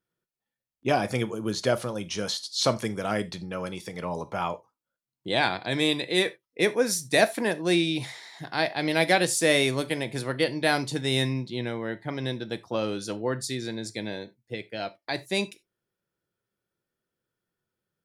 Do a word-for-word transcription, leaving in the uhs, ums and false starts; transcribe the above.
Yeah, I think it, it was definitely just something that I didn't know anything at all about. Yeah, I mean, it it was definitely, I, I mean, I got to say, looking at, because we're getting down to the end, you know, we're coming into the close, award season is going to pick up. I think